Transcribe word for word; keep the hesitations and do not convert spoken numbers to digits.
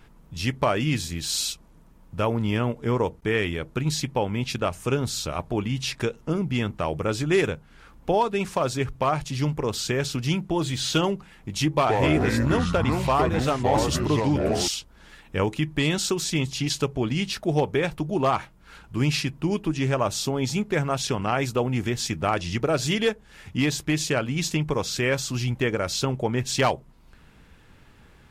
de países da União Europeia, principalmente da França, a política ambiental brasileira, podem fazer parte de um processo de imposição de barreiras não tarifárias a nossos produtos. É o que pensa o cientista político Roberto Goulart, do Instituto de Relações Internacionais da Universidade de Brasília e especialista em processos de integração comercial.